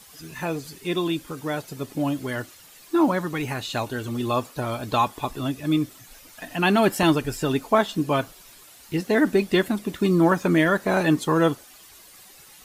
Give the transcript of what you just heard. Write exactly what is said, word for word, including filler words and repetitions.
has Italy progressed to the point where, no, everybody has shelters and we love to adopt puppies? Like, I mean, and I know it sounds like a silly question, but is there a big difference between North America and sort of